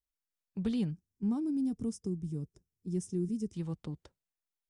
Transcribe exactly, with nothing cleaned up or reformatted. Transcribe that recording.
Блин, мама меня просто убьет, если увидит его тут.